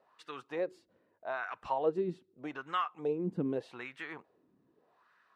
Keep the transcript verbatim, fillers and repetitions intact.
those dates. Uh, apologies, we did not mean to mislead you.